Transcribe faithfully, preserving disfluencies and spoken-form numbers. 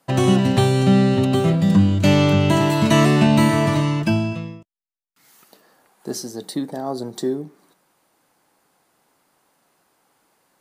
This is a two thousand two